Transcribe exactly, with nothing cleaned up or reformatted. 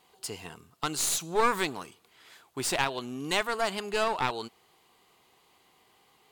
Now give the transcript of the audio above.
to him. Unswervingly. We say, I will never let him go. I will